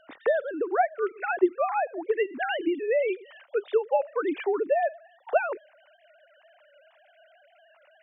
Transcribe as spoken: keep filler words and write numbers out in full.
Seven record ninety-five. We're getting ninety today, but still fall pretty short of that. Wow.